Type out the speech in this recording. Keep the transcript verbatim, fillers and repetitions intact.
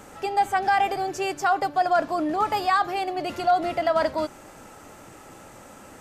కింద సంగారెడ్డి నుంచి చౌటుప్పల్ వరకు నూట యాభై ఎనిమిది కిలోమీటర్ల వరకు